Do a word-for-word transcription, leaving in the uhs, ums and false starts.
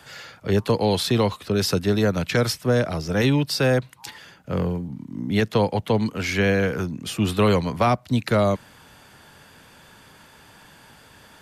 Je to o syroch, ktoré sa delia na čerstvé a zrejúce. Je to o tom, že sú zdrojom vápnika,